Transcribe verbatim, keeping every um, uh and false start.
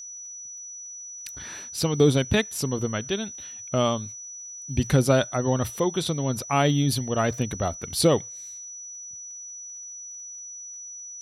Some of those I picked, some of them I didn't, um, because I, I want to focus on the ones I use and what I think about them. So